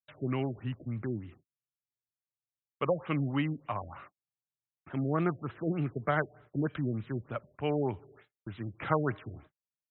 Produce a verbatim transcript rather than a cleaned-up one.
than all he can be. But often we are. And one of the things about Philippians is that Paul is encouraging